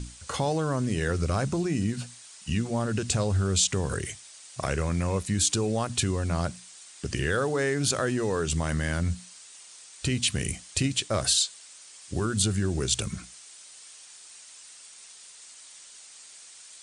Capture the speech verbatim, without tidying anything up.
caller on the air that I believe you wanted to tell her a story. I don't know if you still want to or not, but the airwaves are yours, my man. Teach me, teach us, words of your wisdom.